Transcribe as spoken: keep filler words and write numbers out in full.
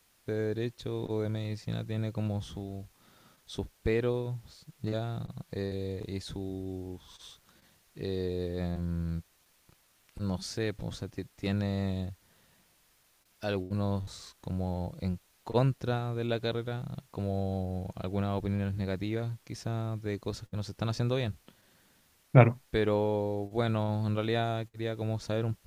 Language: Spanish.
de derecho o de medicina tiene como su, sus peros ya eh, y sus, eh, no sé, pues, o sea, ti- tiene algunos como en contra de la carrera, como algunas opiniones negativas quizás de cosas que no se están haciendo bien. Claro. Pero bueno, en realidad quería como saber un